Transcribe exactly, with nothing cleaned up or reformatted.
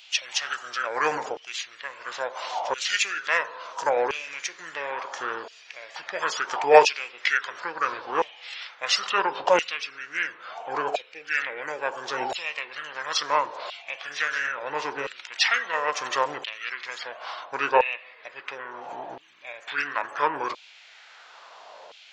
정착에 굉장히 어려움을 겪고 있습니다. 그래서 저희 세조이가 그런 어려움을 조금 더 이렇게 어, 극복할 수 있게 도와주려고 기획한 프로그램이고요. 아, 실제로 북한 이탈 주민이 우리가 겉보기에는 언어가 굉장히 우수하다고 생각을 하지만 아, 굉장히 언어적인 그 차이가 존재합니다. 예를 들어서 우리가 보통 어, 부인, 남편 뭐